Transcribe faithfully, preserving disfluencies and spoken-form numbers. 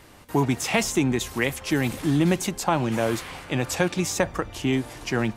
We'll be testing this riff during limited time windows in a totally separate queue during